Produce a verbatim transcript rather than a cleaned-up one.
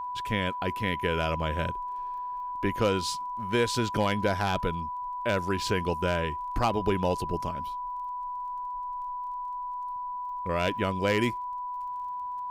can't I can't get it out of my head. Because this is going to happen every single day, probably multiple times. All right, young lady.